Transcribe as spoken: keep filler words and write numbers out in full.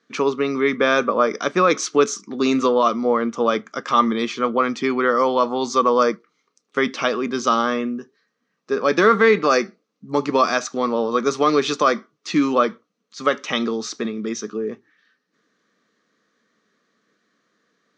controls being very bad, but like I feel like Splits leans a lot more into like a combination of one and two, where there are levels that are like very tightly designed. That, like they're very like Monkey Ball-esque one levels. Like this one was just like two like rectangles spinning basically.